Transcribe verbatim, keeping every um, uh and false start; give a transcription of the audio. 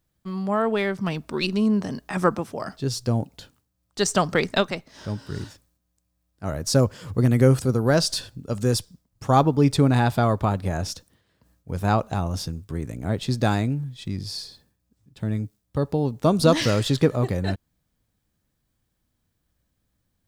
I'm more aware of my breathing than ever before. Just don't. Just don't breathe. Okay. Don't breathe. All right. So we're going to go through the rest of this probably two and a half hour podcast without Allison breathing. All right. She's dying. She's turning purple. Thumbs up, though. She's good. Okay. No.